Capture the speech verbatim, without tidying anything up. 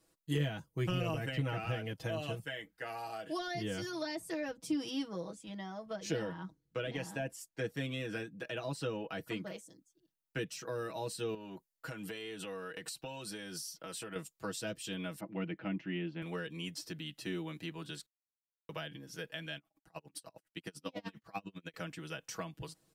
Yeah, we can oh, go back to not God. paying attention. Oh, thank God. Well, it's yeah. the lesser of two evils, you know, but sure. yeah. But I yeah. guess that's the thing is, it also, I think, bet- or also conveys or exposes a sort of perception of where the country is and where it needs to be, too, when people just go Biden is it, and then problem solved. Because the yeah. only problem in the country was that Trump was